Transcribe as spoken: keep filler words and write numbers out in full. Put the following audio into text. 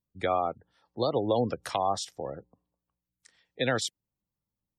God, let alone the cost for it. In our